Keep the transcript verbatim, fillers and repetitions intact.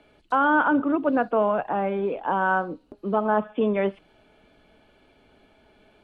Uh, ang grupo na to ay uh, mga seniors